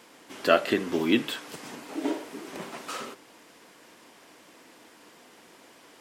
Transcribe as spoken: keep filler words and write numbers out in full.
Dacyn bwyd.